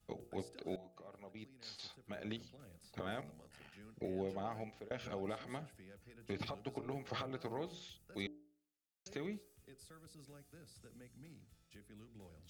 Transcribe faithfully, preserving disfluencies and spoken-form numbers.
وت- وقرنبيط مقلي، تمام، ومعاهم فراخ او لحمه، بيتحطوا كلهم في حله الرز ويستوي.